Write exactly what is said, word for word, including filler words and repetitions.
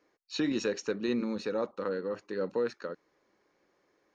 Sügiseks teeb linn uusi rattahoiukohti ka Poska.